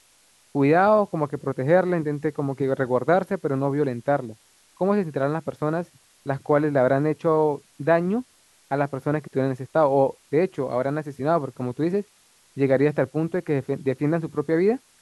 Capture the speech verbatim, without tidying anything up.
Cuidado, como que protegerla, intente como que resguardarse, pero no violentarla. ¿Cómo se sentirán las personas las cuales le habrán hecho daño a las personas que estuvieran en ese estado? O de hecho, habrán asesinado, porque como tú dices, llegaría hasta el punto de que defe- defiendan su propia vida